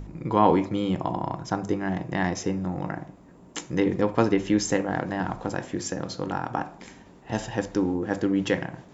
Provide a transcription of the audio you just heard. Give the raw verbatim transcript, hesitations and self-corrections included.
go out with me or something right then I say no right they of course they feel sad right then of course I feel sad also lah but have have to have to reject ah